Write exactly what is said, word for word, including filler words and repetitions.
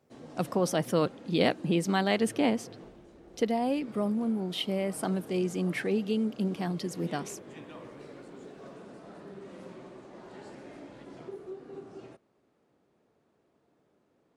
Of course I thought, yep, here's my latest guest. Today, Bronwyn will share some of these intriguing encounters with us.